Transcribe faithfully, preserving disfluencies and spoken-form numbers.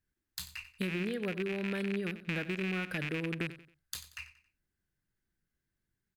Ebinyeebwa biwooma nnyo nga birimu akadoodo.